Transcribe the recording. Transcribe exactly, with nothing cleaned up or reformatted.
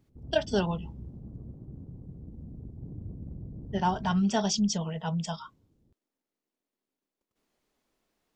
투덜투덜거려. 근데 나, 남자가 심지어 그래, 남자가.